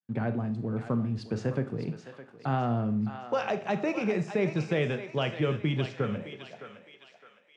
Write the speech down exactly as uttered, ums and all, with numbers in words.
guidelines were for me specifically. Um, well, I, I think it's safe to say that like you'll be discriminated.